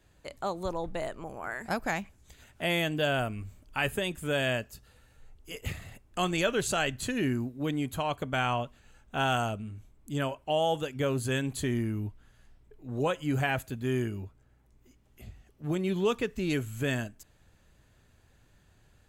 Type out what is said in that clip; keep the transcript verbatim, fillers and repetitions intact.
a little bit more. Okay. And um, I think that it, on the other side, too, when you talk about, um, you know, all that goes into what you have to do, when you look at the event,